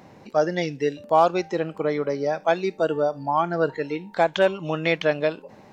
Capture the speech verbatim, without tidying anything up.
பதினைந்தில் பார்வை திறன் குறையுடைய பள்ளி பருவ மாணவர்களின் கற்றல் முன்னேற்றங்கள்